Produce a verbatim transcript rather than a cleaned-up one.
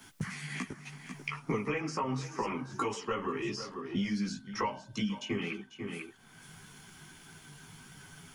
When playing songs from Ghost Reveries, he uses drop D tuning.